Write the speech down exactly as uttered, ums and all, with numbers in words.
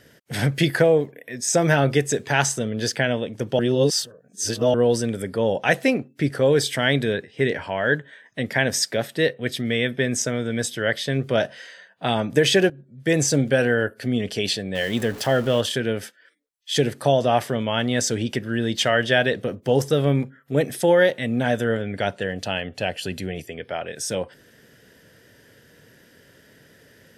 Picault it somehow gets it past them and just kind of like the ball rolls, the ball rolls into the goal. I think Picault is trying to hit it hard and kind of scuffed it, which may have been some of the misdirection, but um, there should have been some better communication there. Either Tarbell should have should have called off Romagna so he could really charge at it, but both of them went for it and neither of them got there in time to actually do anything about it. So